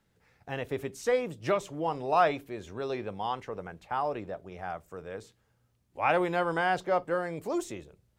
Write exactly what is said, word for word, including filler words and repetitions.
And if, if it saves just one life is really the mantra, the mentality that we have for this, why do we never mask up during flu season?